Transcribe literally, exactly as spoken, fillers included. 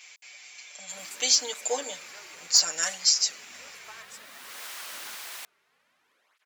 песня коми национальности